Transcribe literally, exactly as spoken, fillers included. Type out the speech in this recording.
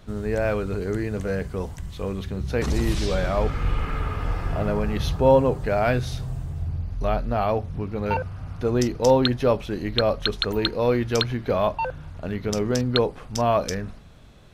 in the air with the arena vehicle. So we're just going to take the easy way out, and then when you spawn up, guys, like now, we're going to delete all your jobs that you got. Just delete all your jobs you got, and you're going to ring up Martin